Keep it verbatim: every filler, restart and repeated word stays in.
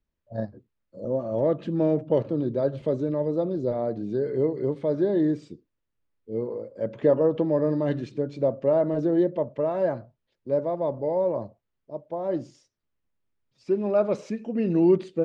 É uma ótima oportunidade de fazer novas amizades. Eu, eu, eu fazia isso. Eu, é porque agora eu estou morando mais distante da praia, mas eu ia para a praia, levava a bola. Rapaz, você não leva cinco minutos